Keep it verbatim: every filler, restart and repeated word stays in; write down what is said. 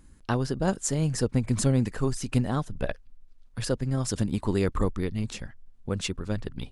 I was about saying something concerning the Kosekin alphabet, or something else of an equally appropriate nature, when she prevented me.